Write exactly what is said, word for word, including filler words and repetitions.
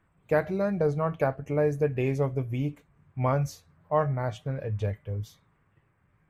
Catalan does not capitalize the days of the week, months, or national adjectives.